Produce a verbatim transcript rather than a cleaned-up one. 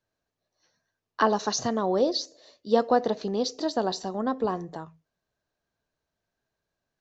A la façana oest hi ha quatre finestres de la segona planta.